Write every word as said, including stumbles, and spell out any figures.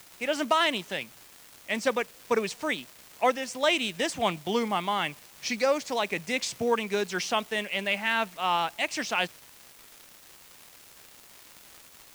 He doesn't buy anything. And so, but, but it was free. Or this lady, this one blew my mind. She goes to like a Dick's Sporting Goods or something, and they have uh, exercise